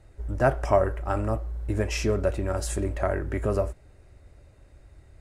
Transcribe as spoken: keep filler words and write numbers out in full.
that part I'm not even sure that, you know, I was feeling tired because of